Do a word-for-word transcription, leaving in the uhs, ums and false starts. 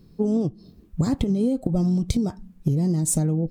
lumu bw'atyo ne yeekuba mu mutima era n'asalawo